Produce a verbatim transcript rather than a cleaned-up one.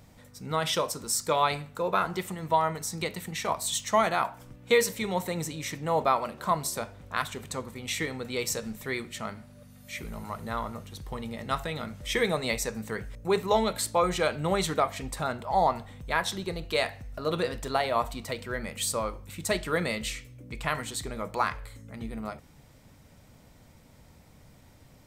Some nice shots of the sky. Go about in different environments and get different shots. Just try it out. Here's a few more things that you should know about when it comes to astrophotography and shooting with the A seven three, which I'm shooting on right now. I'm not just pointing it at nothing, I'm shooting on the A seven three. With long exposure noise reduction turned on, you're actually going to get a little bit of a delay after you take your image. So if you take your image, your camera's just going to go black and you're going to be like,